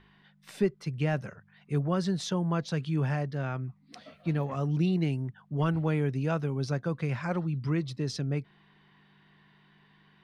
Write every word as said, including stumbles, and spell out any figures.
fit together. It wasn't so much like you had, um, you know, a leaning one way or the other. It was like, okay, how do we bridge this and make